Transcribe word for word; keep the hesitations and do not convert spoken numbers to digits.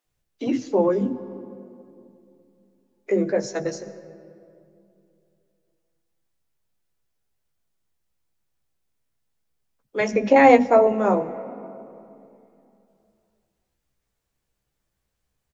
E foi. Eu quero saber se. Mas o que que a Aya falou mal?